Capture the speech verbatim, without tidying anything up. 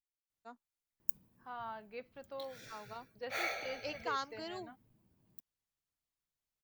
का। हाँ गिफ्ट तो क्या होगा, जैसे स्टेज पे एक काम देते हैं करूं, ना।